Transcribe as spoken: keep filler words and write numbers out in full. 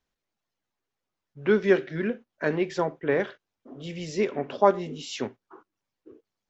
deux, un exemplaire, divisé en trois éditions.